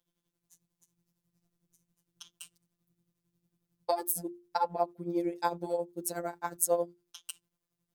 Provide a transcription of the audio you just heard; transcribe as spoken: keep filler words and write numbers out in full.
Otu agbakwunyere abụọ pụtara atọ.